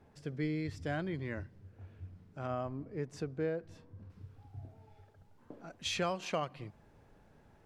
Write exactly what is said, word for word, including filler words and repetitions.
to be standing here. Um, it's a bit uh, shell-shocking.